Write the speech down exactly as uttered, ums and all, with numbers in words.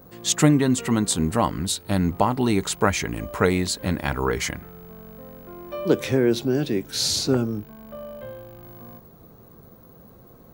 stringed instruments and drums, and bodily expression in praise and adoration. The Charismatics um,